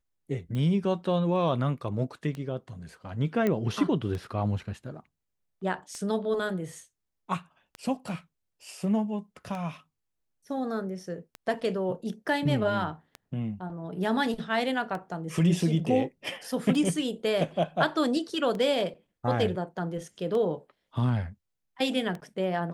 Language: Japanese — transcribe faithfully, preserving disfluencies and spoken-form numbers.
え、新潟はなんか目的があったんですか？ に 回はお仕あ、事ですか？もしかしたら。いや、スノボなんです。あ、そっか。スノボか。そうなんです。だけど、いっかいうんうん。めは、うん。あの、山に入れなかったんです。降りす雪、ご、ぎて。そう、降りすぎて、あとにキロでホはい。テルだったんですけど、はい。入れなくて、あの、